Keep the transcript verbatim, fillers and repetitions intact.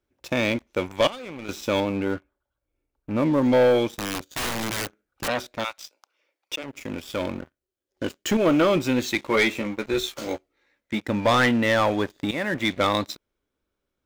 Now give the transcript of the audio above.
tank, the volume of the cylinder, number of moles in the cylinder, gas constant, temperature in the cylinder. There's two unknowns in this equation, but this will be combined now with the energy balance.